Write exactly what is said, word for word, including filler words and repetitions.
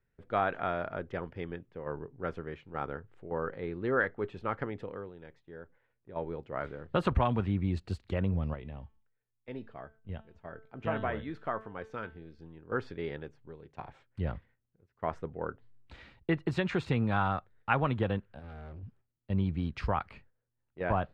I've got a, a down payment or reservation rather for a Lyriq, which is not coming till early next year. The all-wheel drive there. That's the problem with E Vs, just getting one right now. Any car. Yeah. It's hard. I'm trying yeah, to buy right. a used car for my son who's in university, and it's really tough. Yeah. It's across the board. It, it's interesting. Uh, I want to get an uh, an E V truck. Yeah. But